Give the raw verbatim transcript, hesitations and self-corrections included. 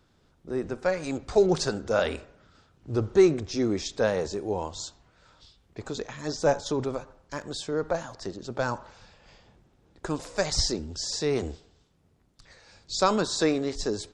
the, the very important day, the big Jewish day as it was, because it has that sort of atmosphere about it. It's about confessing sin. Some have seen it as